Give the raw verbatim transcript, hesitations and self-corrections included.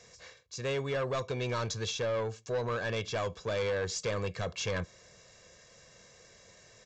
Today we are welcoming onto the show former N H L player, Stanley Cup champ.